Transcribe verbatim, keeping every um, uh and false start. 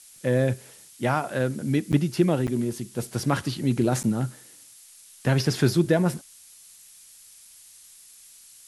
äh, ja, äh, meditiere mal regelmäßig, das, das macht dich irgendwie gelassener. Da habe ich das für so dermaßen